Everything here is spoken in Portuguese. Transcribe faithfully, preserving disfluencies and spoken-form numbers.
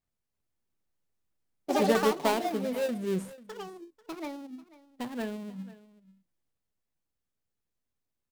Você já viu quatro vezes? Caramba. Caramba.